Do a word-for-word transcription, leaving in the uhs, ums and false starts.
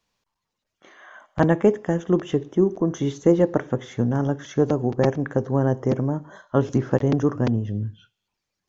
En aquest cas l'objectiu consisteix a perfeccionar l'acció de govern que duen a terme els diferents organismes.